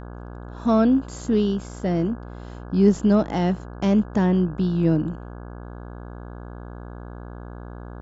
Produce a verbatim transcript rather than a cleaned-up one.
Hon Sui Sen, Yusnor Ef and Tan Biyun.